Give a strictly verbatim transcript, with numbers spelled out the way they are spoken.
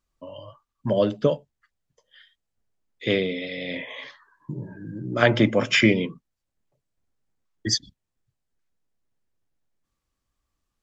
molto, e mm, anche i porcini. Sì, sì.